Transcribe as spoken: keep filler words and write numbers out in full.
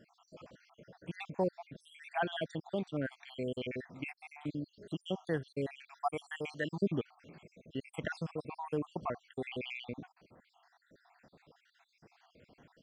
tiempo gana este encuentro vienen clientes de lugares del mundo, y en este caso sobre todo de Europa, que